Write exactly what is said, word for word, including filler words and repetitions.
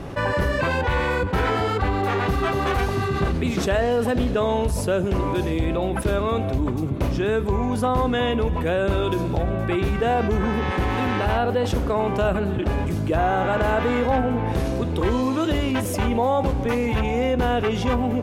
Mes chers amis danseurs, venez donc faire un tour. Je vous emmène au cœur de mon pays d'amour. De l'Ardèche au Cantal, du Gard à l'Aveyron, vous trouverez ici mon beau pays et ma région.